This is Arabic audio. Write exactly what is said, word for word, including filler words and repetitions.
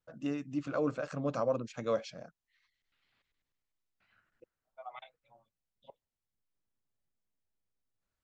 دي دي في الاول وفي الاخر متعه برضه، مش حاجه وحشه يعني. انا معاك.